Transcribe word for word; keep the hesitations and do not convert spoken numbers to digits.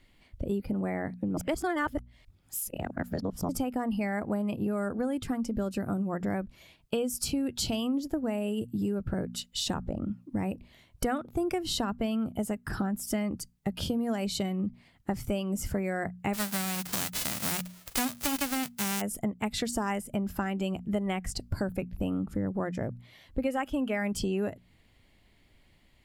that you can wear based on an outfit. See, to take on here when you're really trying to build your own wardrobe is to change the way you approach shopping, right? Don't think of shopping as a constant accumulation of things for your ever-growing collection, right? Don't think of it as an exercise in finding the next perfect thing for your wardrobe, because I can guarantee you